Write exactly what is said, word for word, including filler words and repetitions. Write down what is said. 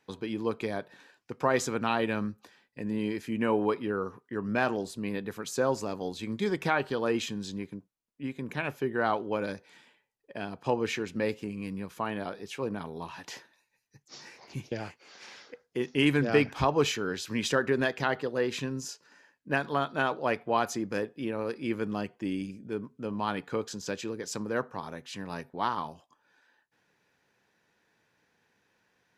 but you look at the price of an item, and then you, if you know what your your metals mean at different sales levels, you can do the calculations, and you can you can kind of figure out what a uh, publisher's making, and you'll find out it's really not a lot. Yeah. It, even yeah. big publishers, when you start doing that calculations, not not like WotC, but you know, even like the the the Monte Cooks and such, you look at some of their products, and you're like, wow.